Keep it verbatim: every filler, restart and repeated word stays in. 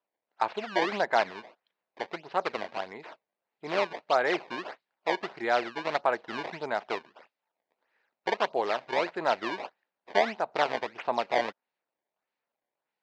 Αυτό που μπορείς να κάνεις και αυτό που θα έπρεπε να κάνεις είναι να τους παρέχεις ό,τι χρειάζονται για να παρακινήσουν τον εαυτό τους. Πρώτα απ' όλα χρειάζεται να δεις ποια είναι τα πράγματα που σταματάνε